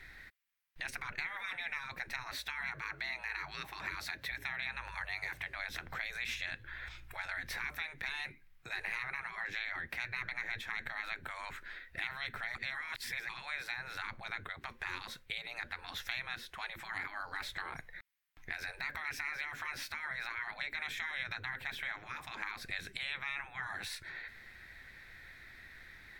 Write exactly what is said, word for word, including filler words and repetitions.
Just about everyone you know can tell a story about being at a Waffle House at two thirty in the morning after doing some crazy shit, whether it's huffing paint, then having an orgy, or kidnapping a hitchhiker as a goof. Every crazy hero season always ends up with a group of pals eating at the most famous twenty-four hour restaurant. As indecorous as your friend's stories are, we can assure you the dark history of Waffle House is even worse.